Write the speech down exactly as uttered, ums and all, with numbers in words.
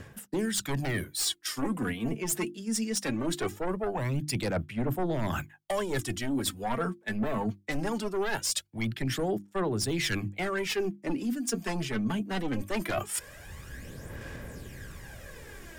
There's good news. TruGreen is the easiest and most affordable way to get a beautiful lawn. All you have to do is water and mow, and they'll do the rest. Weed control, fertilization, aeration, and even some things you might not even think of.